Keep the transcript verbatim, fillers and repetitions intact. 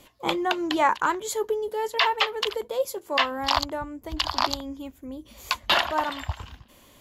And, um, yeah, I'm just hoping you guys are having a really good day so far. And, um, thank you for being here for me. But, um...